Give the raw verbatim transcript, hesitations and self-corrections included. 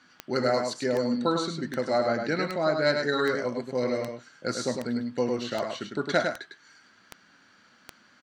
without scaling the person because I've identified that area of the photo as something Photoshop should protect.